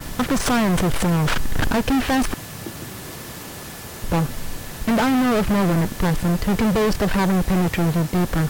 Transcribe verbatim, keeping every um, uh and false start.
of the science itself, I confess, and I know of no one at present who can boast of having penetrated deeper.